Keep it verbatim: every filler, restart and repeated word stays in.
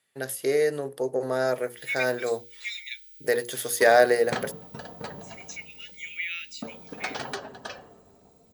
haciendo, un poco más reflejada en los derechos sociales de las personas.